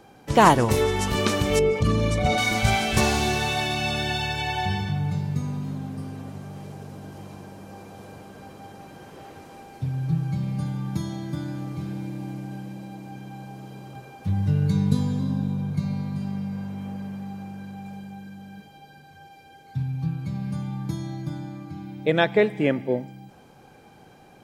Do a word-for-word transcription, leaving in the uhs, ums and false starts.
Caro. En aquel tiempo,